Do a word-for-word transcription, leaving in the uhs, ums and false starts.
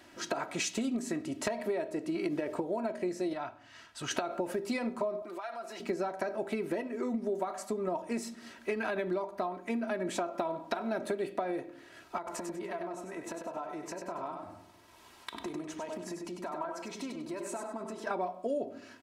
Stark gestiegen sind die Tech-Werte, die in der Corona-Krise ja so stark profitieren konnten, weil man sich gesagt hat, okay, wenn irgendwo Wachstum noch ist, in einem Lockdown, in einem Shutdown, dann natürlich bei Aktien wie Amazon et cetera et cetera. Dementsprechend sind die damals gestiegen. Jetzt sagt man sich aber, oh,